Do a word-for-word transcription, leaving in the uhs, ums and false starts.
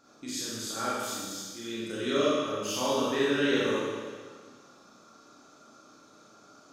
i sense absis, i l'interior amb sòl de pedra i adob.